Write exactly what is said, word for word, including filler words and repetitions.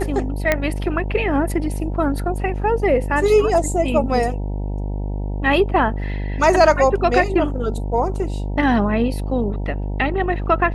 assim, um serviço que uma criança de cinco anos consegue fazer, sabe? Sim, eu Nossa, sei como simples. é. Aí tá. Mas Aí era minha mãe golpe ficou com mesmo, aquilo. afinal de contas? Não, aí escuta. Aí minha mãe ficou com